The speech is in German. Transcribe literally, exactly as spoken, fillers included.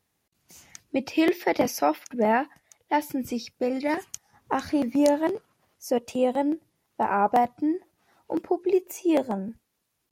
Mit Hilfe der Software lassen sich Bilder archivieren, sortieren, bearbeiten und publizieren.